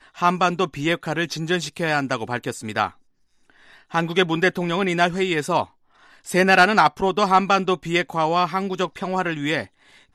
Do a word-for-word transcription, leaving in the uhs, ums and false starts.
한반도 비핵화를 진전시켜야 한다고 밝혔습니다. 한국의 문 대통령은 이날 회의에서 세 나라는 앞으로도 한반도 비핵화와 항구적 평화를 위해